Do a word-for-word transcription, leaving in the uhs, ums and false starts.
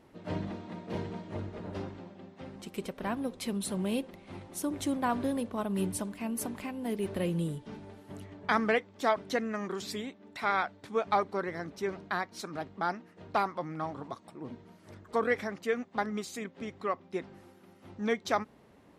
ជាកិច្ចចាប់ផ្ដើមលោកឈឹមសូមេតសូមជូនដើមរឿងនៃព័ត៌មានសំខាន់សំខាន់នៅរាត្រីនេះអាមេរិកចោទចិននិងរុស្ស៊ីថាធ្វើឲ្យកូរ៉េខាងជើងអាចសម្រេចបានតាមបំណងរបស់ខ្លួនកូរ៉េខាងជើងបាញ់មីស៊ីលពីរគ្រាប់ទៀតនៅចំ